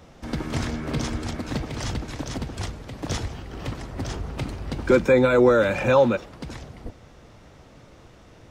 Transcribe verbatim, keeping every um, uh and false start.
Good thing I wear a helmet.